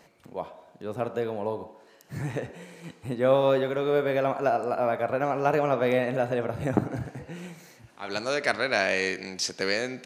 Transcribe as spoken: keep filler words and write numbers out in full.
Wow, yo salté como loco. yo, yo creo que me pegué la, la, la, la carrera más larga, me la pegué en la celebración. Hablando de carrera, eh, se te ven